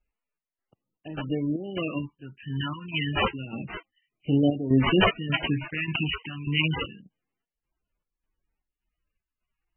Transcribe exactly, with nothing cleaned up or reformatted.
As the ruler of the Pannonian Slavs, he led a resistance to Frankish domination.